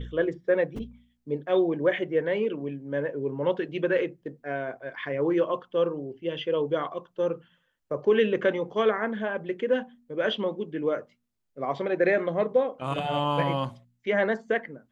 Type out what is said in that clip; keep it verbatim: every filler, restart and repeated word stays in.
خلال السنه دي من اول واحد يناير والمناطق دي بدات تبقى حيويه اكتر وفيها شراء وبيع اكتر، فكل اللي كان يقال عنها قبل كده ما بقاش موجود دلوقتي. العاصمه الاداريه النهارده آه. بقت فيها ناس ساكنه.